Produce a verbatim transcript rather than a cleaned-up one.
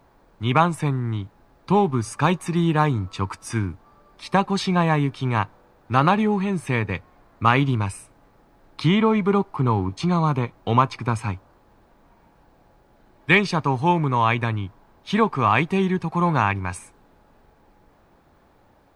にばん線に東武スカイツリーライン直通北越谷行きがなな両編成で参ります。黄色いブロックの内側でお待ちください。電車とホームの間に広く空いているところがあります。